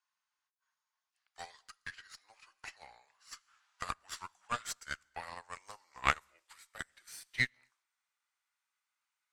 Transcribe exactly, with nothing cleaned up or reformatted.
but it is not a class that was requested by our alumni or prospective student.